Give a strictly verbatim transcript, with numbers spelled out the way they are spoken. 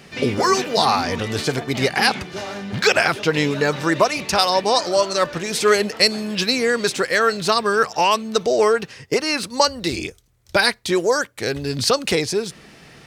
Worldwide on the Civic Media app. Good afternoon, everybody. Todd Albaugh, along with our producer and engineer, Mister Aaron Zommer, on the board. It is Monday. Back to work, and in some cases,